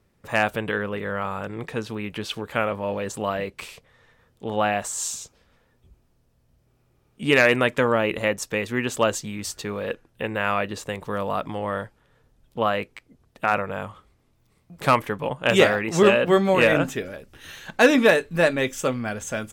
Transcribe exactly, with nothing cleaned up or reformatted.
happened earlier on, because we just were kind of always like less, you know, in like the right headspace. We were just less used to it, and now I just think we're a lot more like, I don't know, comfortable, as yeah, I already said. We're, we're more yeah. into it. I think that that makes some amount of sense.